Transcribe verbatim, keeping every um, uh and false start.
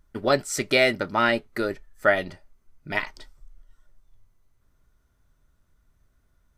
once again by my good friend Matt.